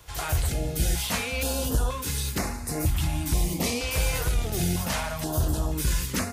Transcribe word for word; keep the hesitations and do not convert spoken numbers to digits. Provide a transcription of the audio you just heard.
I told her she knows, taking me home. I don't wanna know